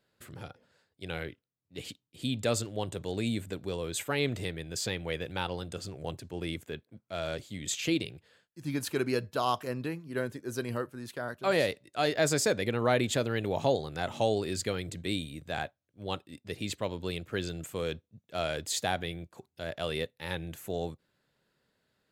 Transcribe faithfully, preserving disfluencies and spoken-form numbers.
from her. You know, he, he doesn't want to believe that Willow's framed him in the same way that Madeline doesn't want to believe that uh, Hugh's cheating. You think it's going to be a dark ending? You don't think there's any hope for these characters? Oh, yeah. I, as I said, they're going to ride each other into a hole, and that hole is going to be that one that he's probably in prison for uh, stabbing uh, Elliot and for